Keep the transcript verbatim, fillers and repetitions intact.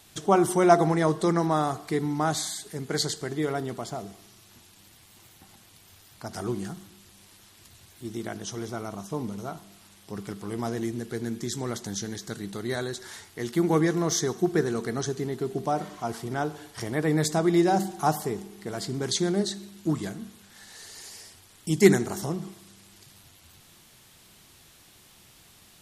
¿Cuál fue la comunidad autónoma que más empresas perdió el año pasado? Cataluña. Y dirán, eso les da la razón, ¿verdad? Porque el problema del independentismo, las tensiones territoriales, el que un gobierno se ocupe de lo que no se tiene que ocupar, al final genera inestabilidad, hace que las inversiones huyan. Y tienen razón.